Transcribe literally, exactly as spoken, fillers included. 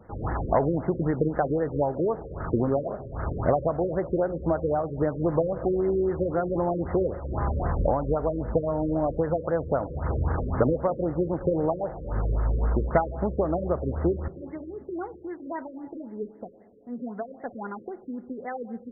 algum tipo de brincadeira de mau gosto, segundo ela, ela acabou retirando esse material de dentro do banco e jogando numa lixeira, onde agora estão após a apreensão. Também foi apreendido um celular que está funcionando a princípio. O não quis dar uma entrevista. Em conversa com a nossa equipe, ela disse